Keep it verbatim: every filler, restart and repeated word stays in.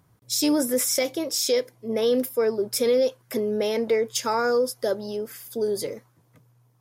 She was the second ship named for Lieutenant Commander Charles W. Flusser.